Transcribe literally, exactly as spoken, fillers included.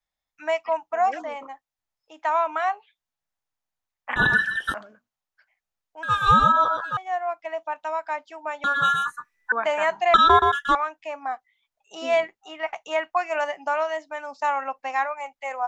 me compró cena y estaba mal. Un día que le faltaba cachuma, yo tenía tres estaban quemadas y el, y, la, y el pollo lo, no lo desmenuzaron, lo pegaron entero.